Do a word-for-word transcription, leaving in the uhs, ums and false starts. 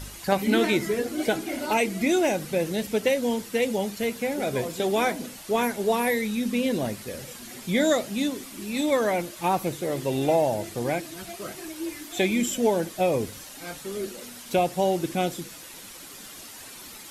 Tough noogies. So, I do have business, but they won't. They won't take care of it. So why, why, why are you being like this? You're you you are an officer of the law, correct? That's correct. So you swore an oath. Absolutely. To uphold the Constitution.